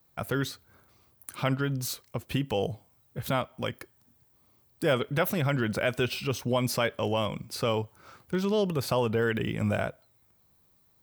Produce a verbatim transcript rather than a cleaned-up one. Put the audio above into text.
There's hundreds of people, if not like, yeah, definitely hundreds at this just one site alone. So there's a little bit of solidarity in that.